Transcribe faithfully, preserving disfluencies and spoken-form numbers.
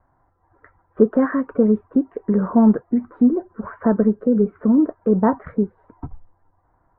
Ces caractéristiques le rendent utile pour fabriquer des sondes et batteries.